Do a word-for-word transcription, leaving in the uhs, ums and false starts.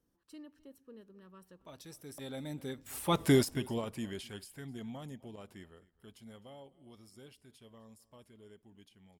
Ce ne puteți spune dumneavoastră? Aceste elemente foarte speculative și extrem de manipulative, că cineva urzește ceva în spatele Republicii Moldova.